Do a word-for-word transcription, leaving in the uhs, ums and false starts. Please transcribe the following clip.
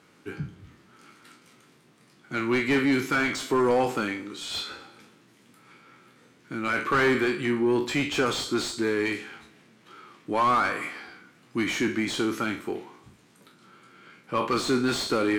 And we give you thanks for all things. And I pray that you will teach us this day why we should be so thankful. Help us in this study.